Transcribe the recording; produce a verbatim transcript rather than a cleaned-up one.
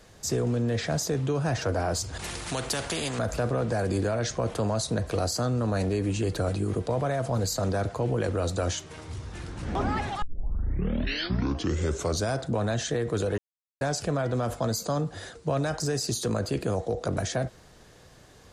سومین نشست دوحه شده است. متقی این مطلب را در دیدارش با توماس نیکلاسن نماینده ویژه اتحادیه اروپا برای افغانستان در کابل ابراز داشت. حفاظت با نشر گزارش است که مردم افغانستان با نقض سیستماتیک حقوق بشر